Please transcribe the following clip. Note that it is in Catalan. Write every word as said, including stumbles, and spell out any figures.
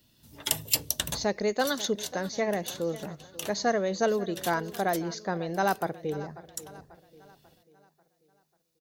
Secreta una substància greixosa que serveix de lubricant per al lliscament de la parpella.